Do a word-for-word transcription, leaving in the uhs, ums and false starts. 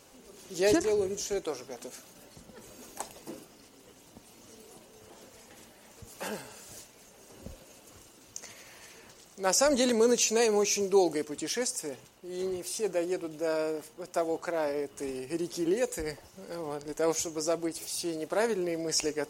Я Все? сделаю вид, что я тоже готов. На самом деле мы начинаем очень долгое путешествие, и не все доедут до того края этой реки Леты, вот, для того, чтобы забыть все неправильные мысли,